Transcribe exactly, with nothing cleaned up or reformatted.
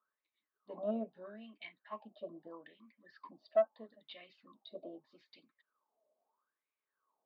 The new brewing and packaging building was constructed adjacent to the existing.